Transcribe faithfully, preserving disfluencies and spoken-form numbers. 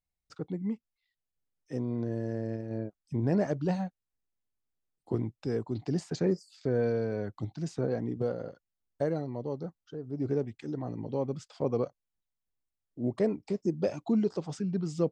اسقاط نجمي ان ان انا قبلها كنت كنت لسه شايف كنت لسه يعني بقى قاري عن الموضوع ده، شايف فيديو كده بيتكلم عن الموضوع ده باستفاضه بقى، وكان كاتب بقى كل التفاصيل دي بالظبط.